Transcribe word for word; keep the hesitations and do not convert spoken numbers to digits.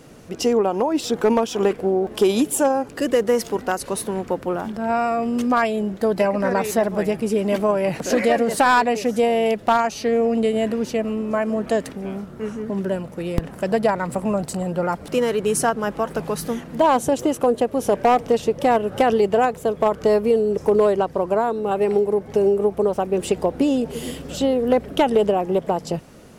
Obiceiul la noi și cămășile cu cheiță. Cât de des purtați costumul popular? Da, mai întotdeauna la sărbă de cât e nevoie. Și de rusare și de Paști, unde ne ducem mai mult tot cu, uh-huh. umblăm cu el. Că deodată am făcut, nu ținem în dulap. Tinerii din sat mai poartă costum? Da, să știți că au început să poarte și chiar, chiar li drag să-l poarte. Vin cu noi la program, avem un grup, în grupul nostru avem și copii și le, chiar le drag, le place.